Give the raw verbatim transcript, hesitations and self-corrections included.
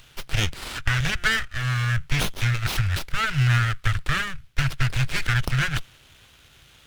Вот. Либо э, то есть смс на портал пять пять три три корректор